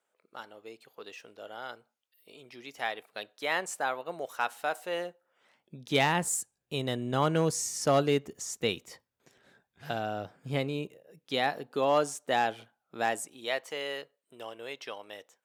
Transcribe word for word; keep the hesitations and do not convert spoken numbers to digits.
منابعی که خودشون دارن اینجوری تعریف میکنن. گنس در واقع مخفف gas in a nano-solid state، یعنی گاز در وضعیت نانو جامد.